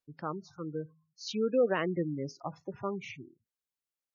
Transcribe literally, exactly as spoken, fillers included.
It comes from the pseudo-randomness of the function.